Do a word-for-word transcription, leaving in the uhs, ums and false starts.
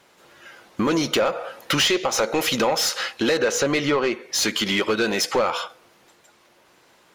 Monica, touchée par sa confidence, l'aide à s'améliorer, ce qui lui redonne espoir.